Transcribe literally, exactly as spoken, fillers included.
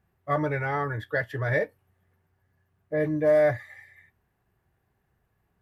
umming and ahhing and scratching my head. And uh,